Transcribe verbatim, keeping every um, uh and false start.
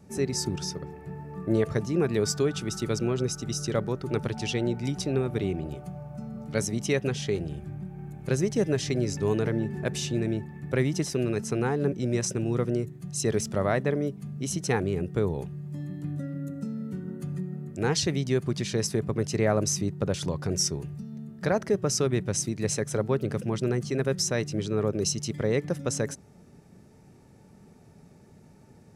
ресурсов. Необходимо для устойчивости и возможности вести работу на протяжении длительного времени. Развитие отношений. Развитие отношений с донорами, общинами, правительством на национальном и местном уровне, сервис-провайдерами и сетями эн пэ о. Наше видео-путешествие по материалам свит подошло к концу. Краткое пособие по свит для секс-работников можно найти на веб-сайте международной сети проектов по секс